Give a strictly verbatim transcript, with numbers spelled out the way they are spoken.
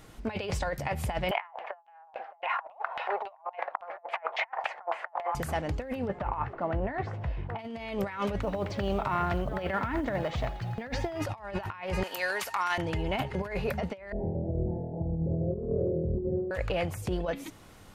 My day starts at seven at the hike. We do all my bedside checks from seven to seven thirty with the off-going nurse, and then round with the whole team um, later on during the shift. Nurses are the eyes and ears on the unit. We're here, there and see what's